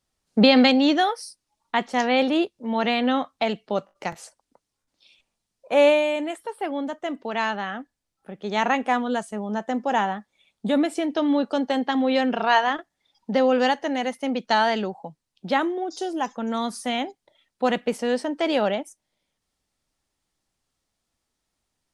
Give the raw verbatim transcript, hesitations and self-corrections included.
Bienvenidos a Chabeli Moreno, el podcast. En esta segunda temporada, porque ya arrancamos la segunda temporada, yo me siento muy contenta, muy honrada de volver a tener esta invitada de lujo. Ya muchos la conocen por episodios anteriores,